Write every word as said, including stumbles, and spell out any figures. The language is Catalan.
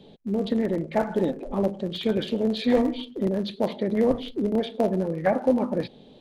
no generen cap dret a l'obtenció de subvencions en anys posteriors i no es poden al·legar com a present.